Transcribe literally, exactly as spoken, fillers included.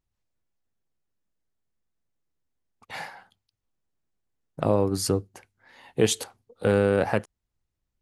اه بالظبط. قشطة. أه